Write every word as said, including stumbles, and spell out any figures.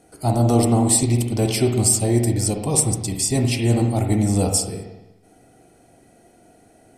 Она должна усилить подотчетность Совета Безопасности всем членам Организации.